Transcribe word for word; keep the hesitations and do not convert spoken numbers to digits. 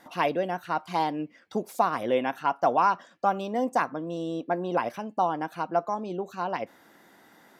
ภัยด้วยนะครับแทนทุกฝ่ายเลยนะครับแต่ว่าตอนนี้เนื่องจากมันมีมันมีหลายขั้นตอนนะครับแล้วก็มีลูกค้าหลาย